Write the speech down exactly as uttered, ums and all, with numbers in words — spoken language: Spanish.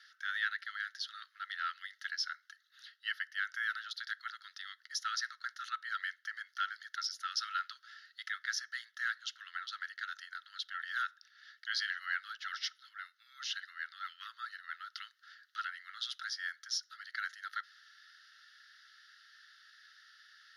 de Diana, que obviamente es una, una mirada muy interesante. Y efectivamente, Diana, yo estoy de acuerdo contigo. Estaba haciendo cuentas rápidamente mentales mientras estabas hablando y creo que hace veinte años por lo menos América Latina no es prioridad. Quiero decir, el gobierno de George W. Bush, el gobierno de Obama y el gobierno de Trump, para ninguno de esos presidentes América Latina fue